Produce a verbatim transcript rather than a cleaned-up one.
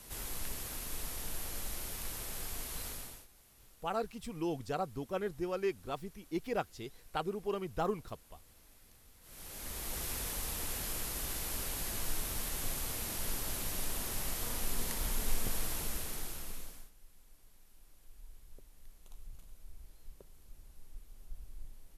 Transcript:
পাড়ার কিছু লোক যারা দোকানের দেওয়ালে গ্রাফিতি এঁকে রাখছে তাদের উপর আমি দারুণ খাপ্পা!